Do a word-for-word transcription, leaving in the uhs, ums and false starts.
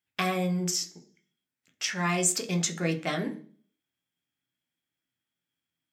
and tries to integrate them.